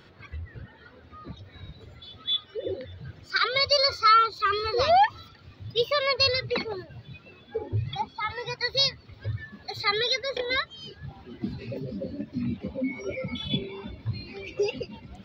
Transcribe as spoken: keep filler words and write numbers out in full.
সামনে দিলে সামনে যায়, পিছনে দিলে পিছনে। সামনে যেতেছি, সামনে যেতেছি না।